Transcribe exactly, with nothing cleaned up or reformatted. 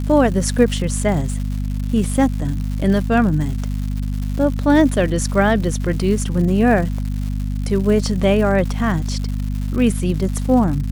For the scripture says, He set them in the firmament. The plants are described as produced when the earth, to which they are attached, received its form.